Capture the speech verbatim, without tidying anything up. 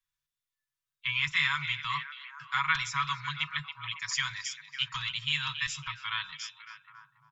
En este ámbito, ha realizado múltiples publicaciones y codirigido tesis doctorales.